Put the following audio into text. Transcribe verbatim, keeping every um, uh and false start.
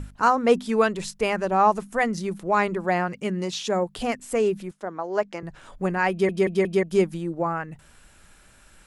I'll make you understand that all the friends you've whined around in this show can't save you from a licking when I give, give, give, give, give you one.